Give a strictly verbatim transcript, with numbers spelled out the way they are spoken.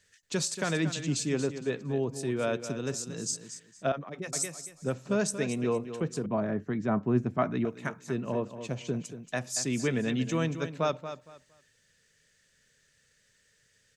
Just to kind of introduce you a little bit more to uh, to the listeners, um, I guess, I guess the first thing in your Twitter bio, for example, is the fact that you're captain of Cheshunt F C Women, and you joined the club